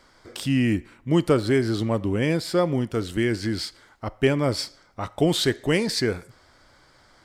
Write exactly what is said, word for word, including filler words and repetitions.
que muitas vezes uma doença, muitas vezes apenas a consequência